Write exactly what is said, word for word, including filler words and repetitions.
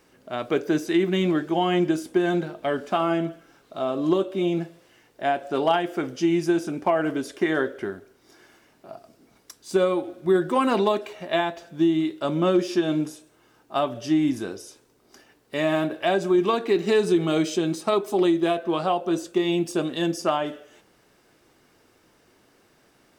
Uh, but this evening we're going to spend our time uh, looking at the life of Jesus and part of his character. Uh, so we're going to look at the emotions of Jesus. And as we look at his emotions, hopefully that will help us gain some insight.